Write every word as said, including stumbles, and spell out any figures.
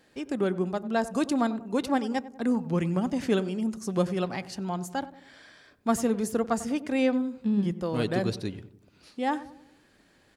Itu dua ribu empat belas. Gue cuman gue cuman inget, aduh boring banget ya film ini untuk sebuah film action monster. Masih lebih seru Pacific Rim hmm. gitu. Oh, itu gue setuju. Ya.